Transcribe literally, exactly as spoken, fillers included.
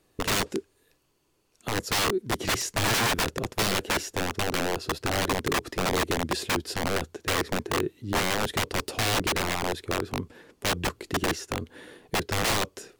Att, alltså det kristna livet, att vara kristen, att vara Jesus, det är inte upp till en egen beslutsamhet. Det är liksom inte, ja, nu ska jag ta tag i det här, nu ska jag liksom vara duktig kristen. Utan att